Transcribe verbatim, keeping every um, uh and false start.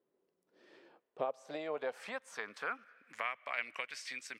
Papst Leo der vierzehnte war bei einem Gottesdienst in